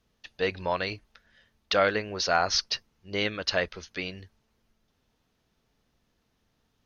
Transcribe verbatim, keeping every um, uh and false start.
Big money? Dowling was asked, name a type of bean.